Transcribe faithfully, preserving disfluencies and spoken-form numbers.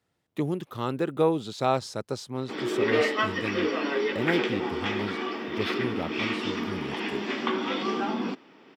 تِہُنٛد خانٛدر گوٚو زٕساس ستھَس منٛز تہٕ سۄ ٲس تِہنٛدٮ۪ن این آٮٔی ٹی دۄہَن منٛز جشنو راگھون سۭتۍ جوٗرِتھ تہِ۔